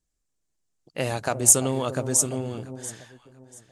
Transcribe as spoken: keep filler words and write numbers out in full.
É, a cabeça não, a cabeça não,